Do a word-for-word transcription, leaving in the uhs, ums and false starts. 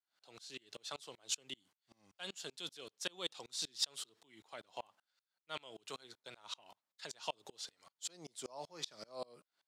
同事也都相处得蛮顺利，嗯，单纯就只有这位同事相处的不愉快的话，那么我就会跟他耗，看谁耗得过谁嘛。所以你主要会想要